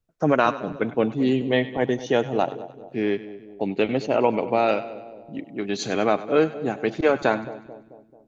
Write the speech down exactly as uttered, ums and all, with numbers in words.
ธรรมดาผมเป็นคนที่ไม่ค่อยได้เที่ยวเท่าไหร่คือผมจะไม่ใช่อารมณ์แบบว่าอยู่อยู่เฉยๆแล้วแบบเอออยากไปเที่ยวจัง